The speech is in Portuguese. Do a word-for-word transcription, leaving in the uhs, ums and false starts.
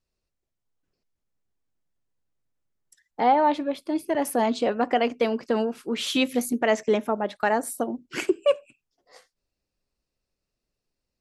É, eu acho bastante interessante. É bacana que tem um que tem o, o chifre, assim, parece que ele é em forma de coração.